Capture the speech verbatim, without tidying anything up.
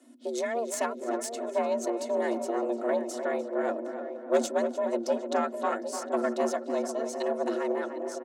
He journeyed southwards two days and two nights along the great straight road, which went through the deep dark forests, over desert places, and over the high mountains.